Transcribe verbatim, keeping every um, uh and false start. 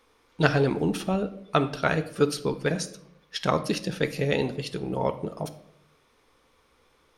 Nach einem Unfall am Dreieck Würzburg West staut sich der Verkehr in Richtung Norden auf.